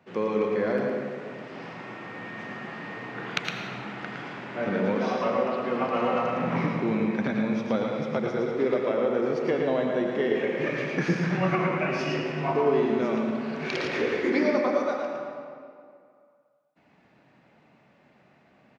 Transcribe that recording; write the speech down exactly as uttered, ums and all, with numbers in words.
todo lo que hay. Tenemos un, tenemos nos parece que pido la palabra, eso es que es noventa y qué. Uy, no. ¡Pide la palabra!